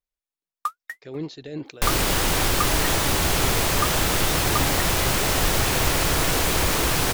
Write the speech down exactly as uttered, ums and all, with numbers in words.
Coincidentally,